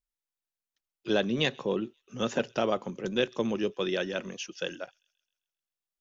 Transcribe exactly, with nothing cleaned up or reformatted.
la Niña Chole no acertaba a comprender cómo yo podía hallarme en su celda.